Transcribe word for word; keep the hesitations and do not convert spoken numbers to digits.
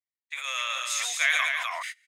这个修改稿。